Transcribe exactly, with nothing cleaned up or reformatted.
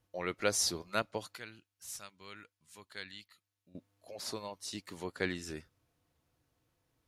On le place sur n'importe quel symbole vocalique ou consonantique vocalisé.